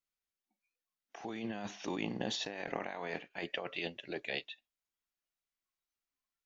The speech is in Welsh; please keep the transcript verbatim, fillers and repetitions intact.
Pwy wnaeth ddwyn y sêr o'r awyr a'i dodi yn dy lygaid?